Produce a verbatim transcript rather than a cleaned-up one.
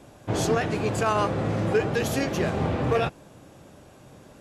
select a guitar that, that suits you. But I